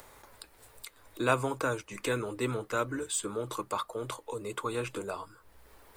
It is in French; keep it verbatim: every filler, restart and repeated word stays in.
L'avantage du canon démontable se montre par contre au nettoyage de l'arme.